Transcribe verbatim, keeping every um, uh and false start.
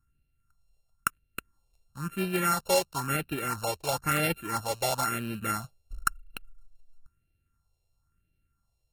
Ŋutsuvi la kɔ tomati eve kple karɔt eve da ɖe anyigba.